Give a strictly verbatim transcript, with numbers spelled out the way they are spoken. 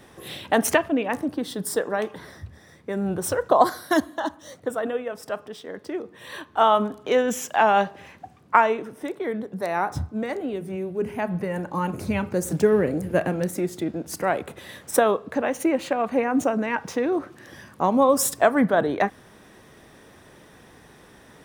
And Stephanie, I think you should sit right in the circle, because I know you have stuff to share too, um, is uh, I figured that many of you would have been on campus during the M S U student strike. So could I see a show of hands on that too? Almost everybody.